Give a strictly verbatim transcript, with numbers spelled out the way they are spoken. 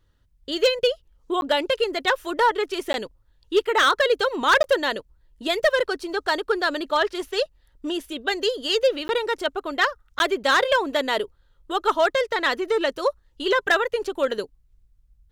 ఇదేంటి, ఓ గంట కిందట ఫుడ్ ఆర్డర్ చేసాను, ఇక్కడ ఆకలితో మాడుతున్నాను. ఎంతవరకొచ్చిందో కనుక్కుందామని కాల్ చేస్తే, మీ సిబ్బంది ఏదీ వివరంగా చెప్పకుండా అది దారిలో ఉందన్నారు. ఒక హోటల్ తన అతిథులతో ఇలా ప్రవర్తించకూడదు.